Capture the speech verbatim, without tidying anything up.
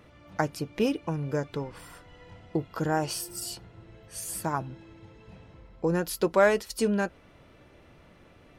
А теперь он готов украсть сам. Он отступает в темноту.